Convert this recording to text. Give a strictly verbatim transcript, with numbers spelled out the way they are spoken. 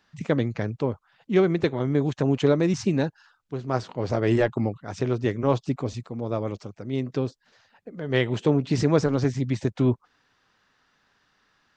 me encantó. Y obviamente, como a mí me gusta mucho la medicina, pues más, o sea, veía cómo hacía los diagnósticos y cómo daba los tratamientos. Me, me gustó muchísimo esa, no sé si viste tú.